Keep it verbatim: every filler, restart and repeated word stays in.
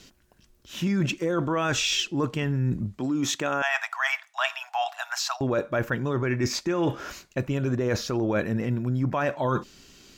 huge airbrush looking blue sky, the great lightning bolt, and the silhouette by Frank Miller, but it is still, at the end of the day, a silhouette. And, and when you buy art,